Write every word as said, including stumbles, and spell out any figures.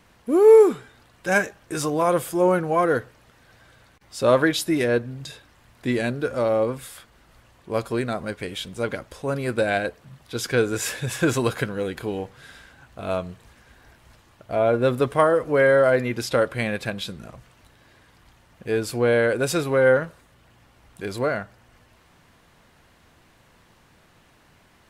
Woo! That is a lot of flowing water. So I've reached the end, the end of, luckily not my patience. I've got plenty of that just because this, this is looking really cool. Um, uh, the, the part where I need to start paying attention though is where, this is where, is where.